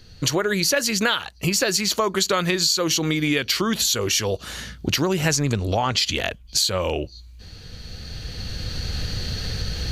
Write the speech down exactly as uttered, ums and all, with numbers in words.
On Twitter, he says he's not. He says he's focused on his social media, Truth Social, which really hasn't even launched yet. So